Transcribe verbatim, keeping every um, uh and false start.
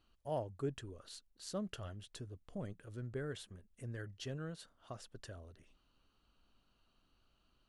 all good to us, sometimes to the point of embarrassment in their generous hospitality.